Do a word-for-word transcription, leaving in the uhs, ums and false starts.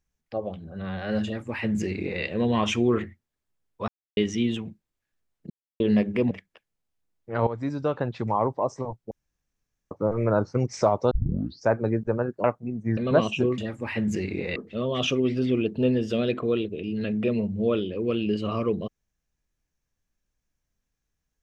طبعا انا انا شايف واحد زي امام عاشور، واحد زي زيزو، نجمه. هو زيزو ده كانش معروف اصلا من ألفين وتسعتاشر، ساعه ما جه الزمالك اعرف مين زيزو امام بس. عاشور شايف واحد زي امام عاشور وزيزو الاثنين، الزمالك هو اللي اللي نجمهم، هو اللي هو اللي ظهرهم.